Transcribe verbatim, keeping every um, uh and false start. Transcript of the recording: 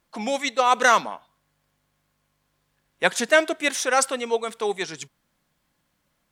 mówi do Abrama. Jak czytałem to pierwszy raz, to nie mogłem w to uwierzyć.